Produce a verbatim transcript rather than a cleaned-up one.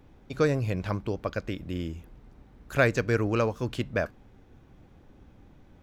นี่ก็ยังเห็นทำตัวปกติดีใครจะไปรู้แล้วว่าเขาคิดแบบ